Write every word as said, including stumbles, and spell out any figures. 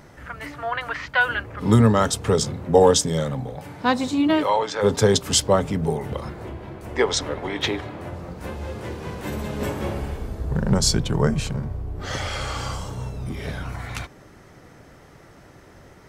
from this morning was stolen from... Lunarmax Prison, Boris the Animal. How did you know? He always had a taste for spiky bulba. Give us a minute, will you, Chief? We're in a situation.